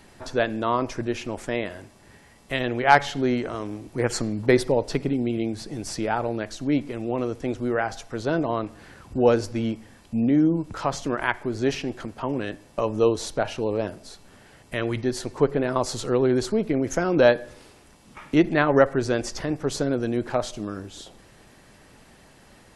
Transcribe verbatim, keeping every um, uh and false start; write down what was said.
to that non-traditional fan. And we actually, um, we have some baseball ticketing meetings in Seattle next week, and one of the things we were asked to present on was the new customer acquisition component of those special events. And we did some quick analysis earlier this week, and we found that it now represents ten percent of the new customers